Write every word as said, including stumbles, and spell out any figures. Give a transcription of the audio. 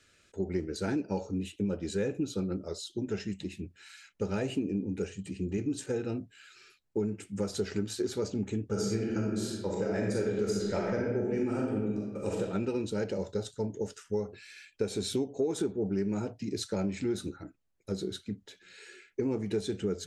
Probleme sein, auch nicht immer dieselben, sondern aus unterschiedlichen Bereichen, in unterschiedlichen Lebensfeldern. Und was das Schlimmste ist, was einem Kind passieren kann, ist auf der einen Seite, dass es gar keine Probleme hat und auf der anderen Seite, auch das kommt oft vor, dass es so große Probleme hat, die es gar nicht lösen kann. Also es gibt immer wieder Situationen,